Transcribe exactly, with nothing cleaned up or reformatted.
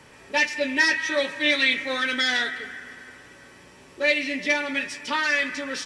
That's the natural feeling for an American. Ladies and gentlemen, it's time to restore